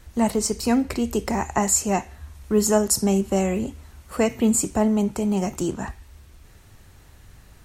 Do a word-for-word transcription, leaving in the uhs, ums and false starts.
La recepción crítica hacia "Results May Vary" fue principalmente negativa.